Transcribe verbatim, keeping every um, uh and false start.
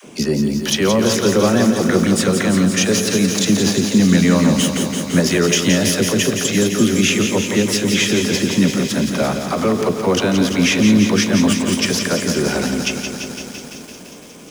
Řízení přijalo ve sledovaném období celkem šest celá tři milionů hostů. Meziročně se počet příjezdů zvýšil o pět celá šest procenta a byl podpořen zvýšeným počtem hostů z Česka i ze zahraničí.